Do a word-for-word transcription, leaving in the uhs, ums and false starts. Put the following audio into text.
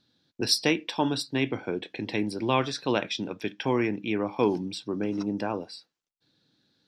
The State Thomas neighborhood contains the largest collection of Victorian-era homes remaining in Dallas.